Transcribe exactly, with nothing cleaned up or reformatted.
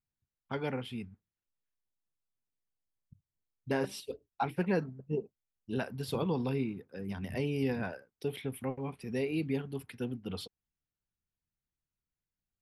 حجر رشيد. ده الس- على فكرة ده... لا، ده سؤال والله. يعني أي طفل في رابعة ابتدائي بياخده في كتاب الدراسات.